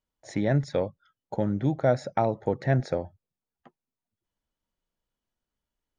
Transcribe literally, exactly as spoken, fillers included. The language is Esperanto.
scienco kondukas al potenco.